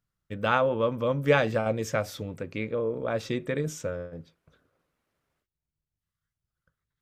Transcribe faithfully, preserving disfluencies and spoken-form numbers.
Me dá, vamos, vamos viajar nesse assunto aqui que eu achei interessante.